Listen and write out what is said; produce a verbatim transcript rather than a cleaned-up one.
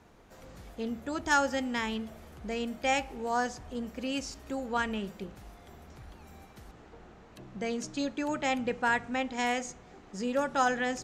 In two thousand nine, the intake was increased to one hundred eighty. The institute and department has zero tolerance